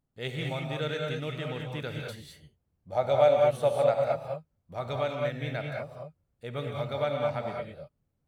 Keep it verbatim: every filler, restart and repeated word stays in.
ଏହି ମନ୍ଦିରରେ ତିନୋଟି ମୂର୍ତ୍ତି ରହିଛି, ଭଗବାନ ବୃଷଭନାଥ, ଭଗବାନ ନେମିନାଥ ଏବଂ ଭଗବାନ ମହାବୀର।